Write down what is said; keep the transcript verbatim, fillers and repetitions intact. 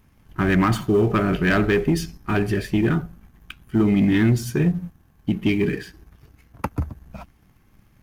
Además jugó para el Real Betis, Al-Jazira, Fluminense y Tigres.